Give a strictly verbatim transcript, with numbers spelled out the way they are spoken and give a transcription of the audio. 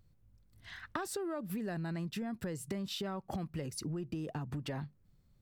Aso Rock Villa na Nigerian presidential complex wey dey Abuja.